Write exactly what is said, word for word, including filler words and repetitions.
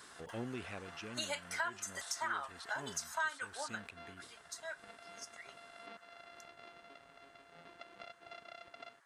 only had a genuine he had come to the town only to find a woman who could interpret history.